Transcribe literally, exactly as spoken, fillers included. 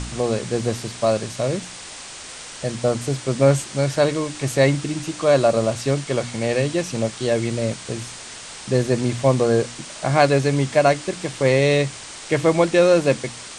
lo de, desde sus padres, ¿sabes? Entonces, pues no es, no es algo que sea intrínseco de la relación que lo genere ella, sino que ya viene, pues, desde mi fondo, de, ajá, desde mi carácter que fue, que fue moldeado desde pequeño